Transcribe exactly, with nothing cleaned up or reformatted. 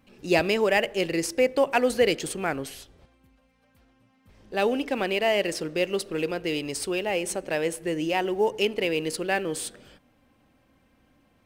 y a mejorar el respeto a los derechos humanos. La única manera de resolver los problemas de Venezuela es a través de diálogo entre venezolanos.